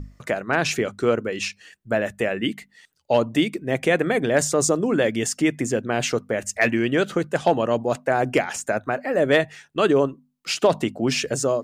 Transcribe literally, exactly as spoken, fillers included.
akár másfél körbe is beletellik, addig neked meg lesz az a nulla egész két másodperc előnyöd, hogy te hamarabb adtál gázt. Tehát már eleve nagyon statikus ez a